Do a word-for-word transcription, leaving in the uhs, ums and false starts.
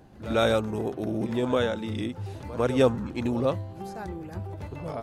bila yan nɔ o ɲɛma yali ye Mariam i ni wula